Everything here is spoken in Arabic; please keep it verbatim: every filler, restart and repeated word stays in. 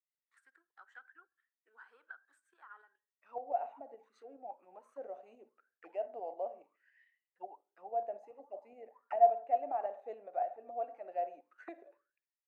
شخصيته او شكله وهيبقى بصي عالمي. هو احمد الفيشاوي م- ممثل رهيب بجد والله. هو هو تمثيله خطير. انا بتكلم على الفيلم بقى، الفيلم هو اللي كان غريب.